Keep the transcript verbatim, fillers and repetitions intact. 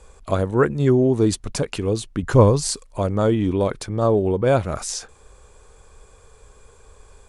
I have written you all these particulars because I know you like to know all about us.